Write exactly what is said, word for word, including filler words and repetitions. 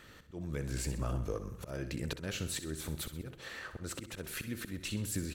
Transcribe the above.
dumm, wenn sie es nicht machen würden, weil die International Series funktioniert und es gibt halt viele, viele Teams, die sich